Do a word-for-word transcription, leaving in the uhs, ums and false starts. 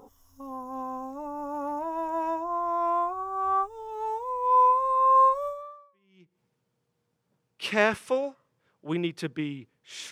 Be careful. We need to be